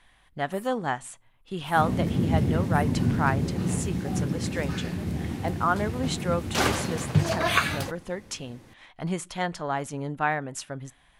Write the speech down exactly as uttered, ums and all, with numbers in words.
Nevertheless, he held that he had no right to pry into the secrets of a stranger, and honorably strove to dismiss the temper of Number thirteen and his tantalizing environments from his